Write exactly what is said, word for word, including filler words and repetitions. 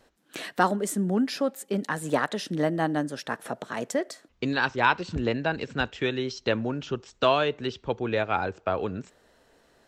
Warum ist ein Mundschutz in asiatischen Ländern dann so stark verbreitet? In den asiatischen Ländern ist natürlich der Mundschutz deutlich populärer als bei uns.